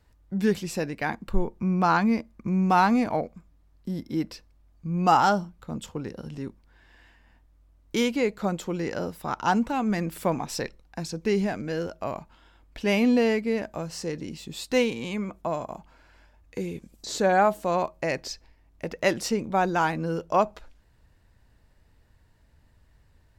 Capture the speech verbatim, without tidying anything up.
virkelig sat i gang på mange, mange år i et meget kontrolleret liv. Ikke kontrolleret fra andre, men for mig selv. Altså det her med at planlægge og sætte i system og øh, sørge for, at, at alting var linet op.